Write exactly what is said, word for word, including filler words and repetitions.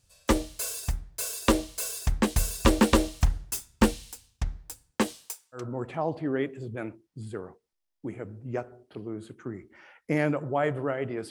Our mortality rate has been zero. We have yet to lose a tree. And a wide variety of